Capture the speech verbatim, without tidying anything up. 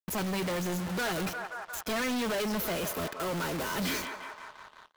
Suddenly there's this bug staring you right in the face like, oh my god.